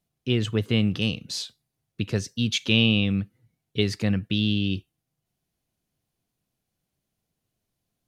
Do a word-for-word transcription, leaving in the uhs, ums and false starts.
is within games, because each game is going to be